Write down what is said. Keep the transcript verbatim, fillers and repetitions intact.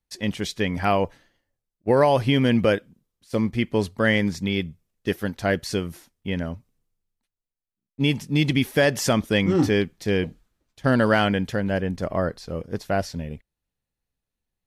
It's interesting how we're all human, but some people's brains need different types of, you know, need need to be fed something mm. to to turn around and turn that into art. So it's fascinating.